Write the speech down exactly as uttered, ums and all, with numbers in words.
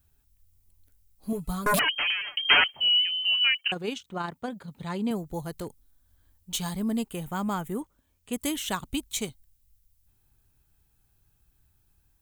હું ભાંગી પ્રવેશદ્વાર પર ગભરાઈને ઊભો હતો જ્યારે મને કહેવામાં આવ્યું કે તે શાપિત છે.